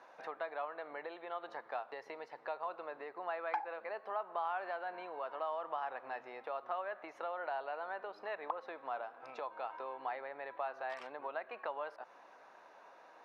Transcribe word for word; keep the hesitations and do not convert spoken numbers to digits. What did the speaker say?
छोटा ग्राउंड है, मिडिल भी ना हो तो छक्का। जैसे ही मैं छक्का खाऊं तो मैं देखूं माई भाई की तरफ, कह रहे थोड़ा बाहर ज्यादा नहीं हुआ, थोड़ा और बाहर रखना चाहिए। चौथा हो गया, तीसरा ओवर डाल रहा था मैं तो उसने रिवर्स स्वीप मारा चौका। तो माई भाई मेरे पास आए, उन्होंने बोला कि कवर्स